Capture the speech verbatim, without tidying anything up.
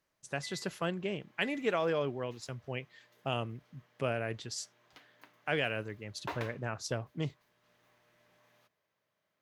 that's just a fun game. I need to get Ollie Ollie World at some point, um, but I just I've got other games to play right now, so meh.